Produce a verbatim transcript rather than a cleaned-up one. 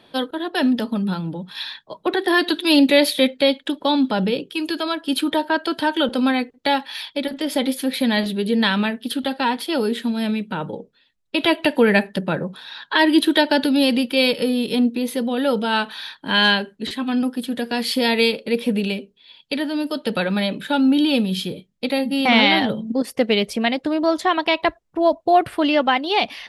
দরকার হবে আমি তখন ভাঙবো। ও- ওটাতে হয়তো তুমি ইন্টারেস্ট রেটটা একটু কম পাবে, কিন্তু তোমার কিছু টাকা তো থাকলো, তোমার একটা এটাতে স্যাটিসফ্যাকশন আসবে যে না আমার কিছু টাকা আছে, ওই সময় আমি পাবো। এটা একটা করে রাখতে পারো। আর কিছু টাকা তুমি এদিকে এই এনপিএসে বলো বা আহ, সামান্য কিছু টাকা শেয়ারে রেখে দিলে, এটা তুমি করতে পারো, মানে সব মিলিয়ে মিশিয়ে। এটা কি ভালো হ্যাঁ, লাগলো? বুঝতে পেরেছি। মানে তুমি বলছো আমাকে একটা পোর্টফোলিও বানিয়ে